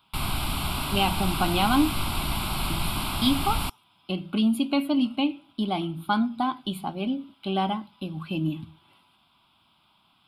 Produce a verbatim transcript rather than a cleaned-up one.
Le acompañaban sus hijos, el príncipe Felipe y la infanta Isabel Clara Eugenia.